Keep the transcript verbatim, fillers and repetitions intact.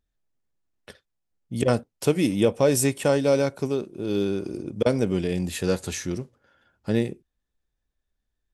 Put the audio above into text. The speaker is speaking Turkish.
Ya tabii yapay zeka ile alakalı e, ben de böyle endişeler taşıyorum. Hani